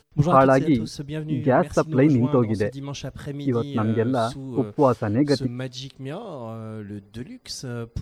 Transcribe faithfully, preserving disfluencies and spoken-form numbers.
Bonjour à toutes et à tous, bienvenue. Gas Merci de nous supply rejoindre en ce ನಿಂತೋಗಿದೆ. dimanche après-midi ಇವತ್ತು euh, ನಮಗೆಲ್ಲ sous euh, ಉಪವಾಸನೇ ce ಗತಿ. Magic Mirror, euh, le Deluxe, euh,